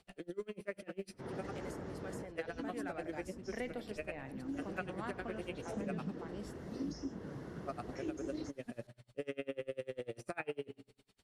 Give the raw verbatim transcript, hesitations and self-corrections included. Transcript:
Mario Lavargas, retos este año. Continuar con los estudios humanistas.